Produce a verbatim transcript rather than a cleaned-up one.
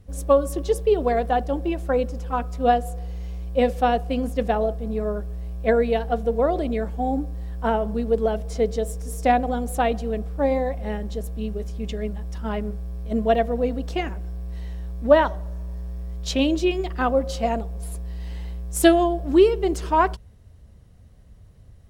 exposed. So just be aware of that. Don't be afraid to talk to us if uh, things develop in your area of the world, in your home. Uh, we would love to just stand alongside you in prayer and just be with you during that time in whatever way we can. Well, changing our channels. So we have been talking